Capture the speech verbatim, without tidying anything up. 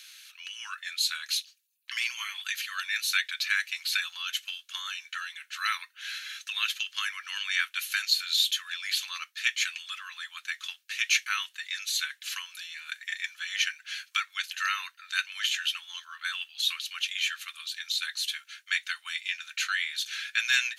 more insects. Meanwhile, if you're an insect attacking, say, a lodgepole pine during a drought, the lodgepole pine would normally have defenses to release a lot of pitch and literally what they call pitch out the insect from the uh, invasion. But with drought, that moisture is no longer available, so it's much easier for those insects to make their way into the trees. And then